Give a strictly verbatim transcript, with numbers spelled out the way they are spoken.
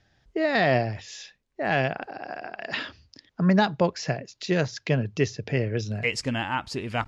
Yes. Yeah. Uh, I mean, that box set's just going to disappear, isn't it? It's going to absolutely evaporate.